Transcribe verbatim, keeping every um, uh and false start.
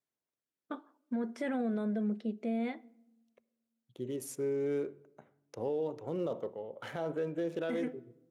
あ、もちろん何でも聞いて。イギリス、どう、どんなとこ全然調べずに